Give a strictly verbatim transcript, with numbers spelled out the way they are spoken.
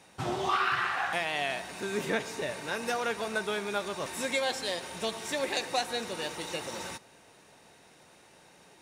えー、続きまして、なんで俺こんなド M なことを。続きまして、どっちも ひゃくパーセント でやっていきたいと思います。